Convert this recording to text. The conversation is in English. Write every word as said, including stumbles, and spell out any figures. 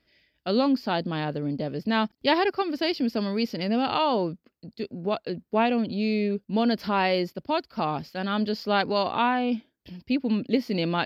alongside my other endeavors. Now, yeah, I had a conversation with someone recently and they were like, oh, do, what, why don't you monetize the podcast? And I'm just like, well, I, people listening might